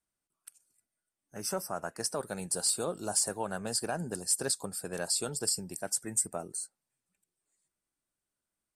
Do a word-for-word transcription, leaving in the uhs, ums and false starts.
Això fa d'aquesta organització la segona més gran de les tres confederacions de sindicats principals.